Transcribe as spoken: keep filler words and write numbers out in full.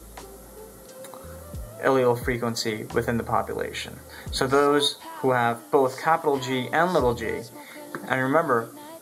allele frequency within the population. So those who have both capital G and little g, and remember,